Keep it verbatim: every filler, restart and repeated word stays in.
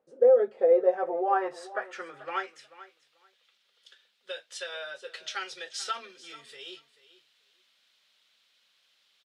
They're okay. They have a wide spectrum of light that, uh, that can transmit some U V,